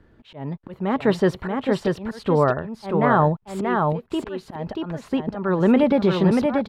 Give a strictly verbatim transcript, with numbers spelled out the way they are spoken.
with mattresses mattresses per store. And now, and now, fifty percent on the Sleep Number limited edition limited